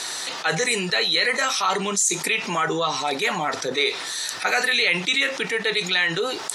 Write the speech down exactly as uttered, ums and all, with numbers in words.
ಅದರಿಂದ ಎರಡು hormone secret ಮಾಡುವ ಹಾಗೆ ಮಾಡ್ತದೆ. ಹಾಗಾದ್ರೆ ಇಲ್ಲಿ ಆಂಟೀರಿಯರ್ ಪಿಟ್ಯೂಟರಿ ಗ್ಲ್ಯಾಂಡು